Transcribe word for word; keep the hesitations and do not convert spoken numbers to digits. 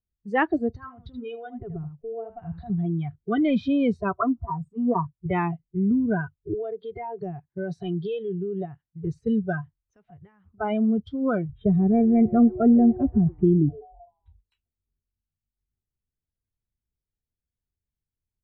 za ka zata mutum ne wanda ba kowa ba a kan hanya. Wannan shi ne saƙon ta'aziyya da Lura, uwar gida ga Rosengeli Lula da Silva ta faɗa bayan mutuwar shahararren ɗan ƙwallon ƙafa Pele.